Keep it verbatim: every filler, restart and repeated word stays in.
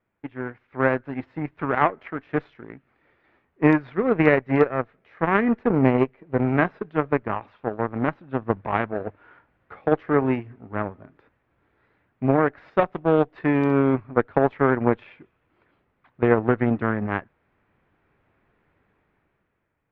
major threads that you see throughout church history is really the idea of trying to make the message of the gospel or the message of the Bible culturally relevant, more acceptable to the culture in which they are living during that